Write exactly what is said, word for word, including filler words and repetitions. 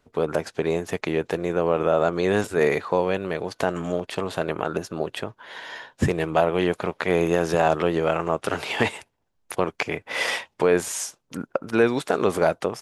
pues la experiencia que yo he tenido, ¿verdad? A mí desde joven me gustan mucho los animales, mucho. Sin embargo, yo creo que ellas ya lo llevaron a otro nivel porque pues les gustan los gatos.